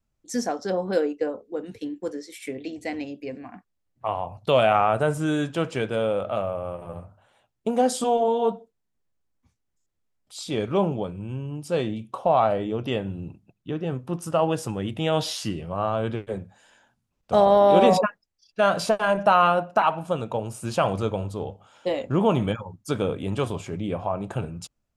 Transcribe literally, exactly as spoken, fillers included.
至少最后会有一个文凭或者是学历在那一边嘛。哦，对啊，但是就觉得呃，应该说写论文这一块有点有点不知道为什么一定要写吗？有点，对啊，有点像哦，像现在大大部分的公司，像我这个工作，对，如果你没有这个研究所学历的话，你可能